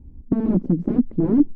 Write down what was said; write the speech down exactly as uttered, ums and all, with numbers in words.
Not exactly.